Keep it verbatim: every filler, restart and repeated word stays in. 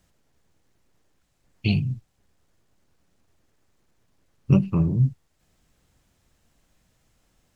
Sí. Ujú.